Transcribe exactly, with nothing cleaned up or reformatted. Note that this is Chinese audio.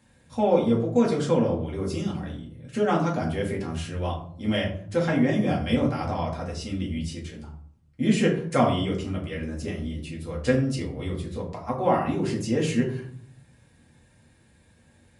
后也不过就瘦了五六斤而已，这让他感觉非常失望，因为这还远远没有达到他的心理预期值呢。于是赵姨又听了别人的建议，去做针灸，又去做拔罐，又是节食，